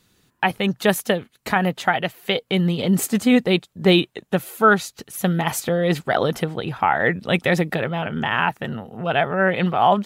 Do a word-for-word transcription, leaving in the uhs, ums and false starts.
I think just to kind of try to fit in the institute, they they the first semester is relatively hard. Like there's a good amount of math and whatever involved.